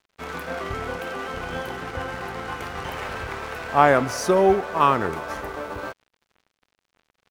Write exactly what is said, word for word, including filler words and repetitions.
I am so honored